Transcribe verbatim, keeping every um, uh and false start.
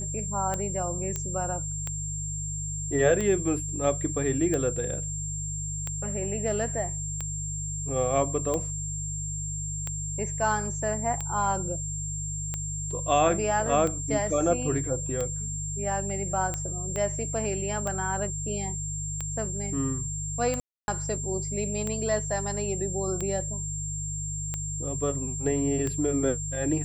कि हार ही जाओगे इस बार आप। यार ये बस आपकी पहेली गलत है यार। पहेली गलत है? हाँ, आप बताओ। इसका आंसर है आग। तो आग यार आग खाना थोड़ी खाती है आग। यार मेरी बात सुनो, जैसी पहेलियां बना रखी हैं सबने, वही आपसे पूछ ली। मीनिंगलेस है, मैंने ये भी बोल दिया था। पर नहीं, इसमें मैं नहीं